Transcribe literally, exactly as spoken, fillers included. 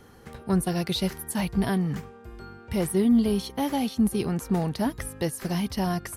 unserer Geschäftszeiten an. Persönlich erreichen Sie uns montags bis freitags